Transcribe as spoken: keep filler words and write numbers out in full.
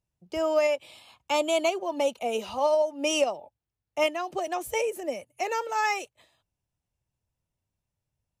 do it. And then they will make a whole meal and don't put no seasoning. And I'm like,